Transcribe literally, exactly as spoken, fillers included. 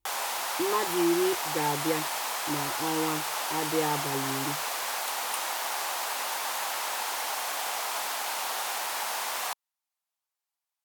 Mmadụ iri ga-abịa ma ọnwa adịghị abalị iri.